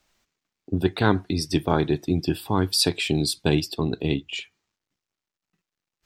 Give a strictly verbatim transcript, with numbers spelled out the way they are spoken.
The camp is divided into five sections based on age.